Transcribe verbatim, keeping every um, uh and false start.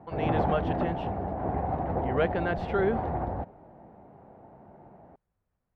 don't need as much attention. You reckon that's true?